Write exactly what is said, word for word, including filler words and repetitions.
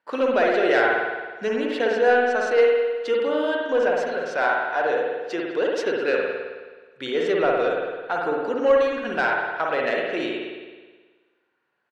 खुलुमबाय जया, नोंनि फिसाजोआ सासे जोबोद मोजां सोलोंसा आरो जोबोद सोद्रोम। बियो जेब्लाबो आंखौ गुड मर्निं होनना हामलायनाय होयो।